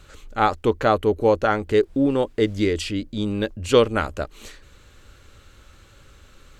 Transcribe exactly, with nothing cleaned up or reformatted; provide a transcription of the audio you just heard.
Ha toccato quota anche uno virgola dieci in giornata.